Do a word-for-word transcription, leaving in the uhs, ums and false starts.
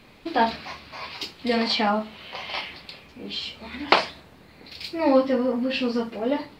Вот так. Для начала. Еще раз. Ну вот я вышел за поле.